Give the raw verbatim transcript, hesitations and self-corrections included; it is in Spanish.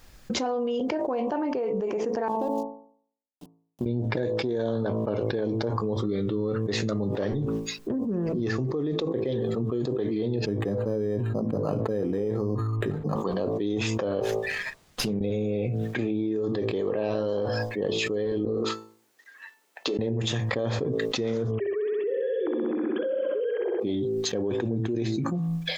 escuchado, Minka, cuéntame que, de qué se trata. Minka queda en la parte alta, como subiendo es una montaña, uh-huh. y es un pueblito pequeño, es un pueblito pequeño, se alcanza a ver Santa Marta de lejos, tiene unas buenas vistas, tiene ríos de quebradas, riachuelos, tiene muchas casas, tiene... y se ha vuelto muy turístico,